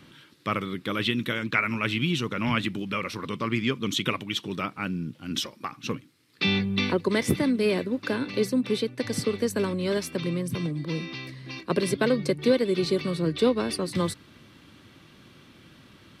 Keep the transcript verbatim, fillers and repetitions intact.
perquè la gent que encara no l'hagi vist o que no hagi pogut veure sobretot el vídeo, doncs sí que la pugui escoltar en, en so. Va, som-hi. El Comerç també educa és un projecte que surt des de la Unió d'Establiments de Montbui. El principal objectiu era dirigir-nos als joves, als nous